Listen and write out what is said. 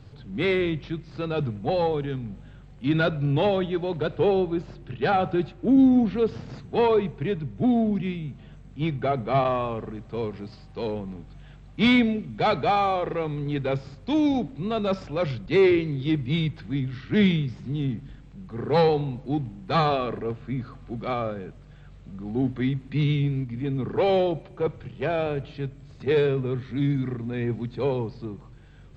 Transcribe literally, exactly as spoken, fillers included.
Мечутся над морем, и на дно его готовы спрятать ужас свой пред бурей. И гагары тоже стонут. Им, гагарам, недоступно наслажденье битвы жизни. Гром ударов их пугает. Глупый пингвин робко прячет тело жирное в утесах.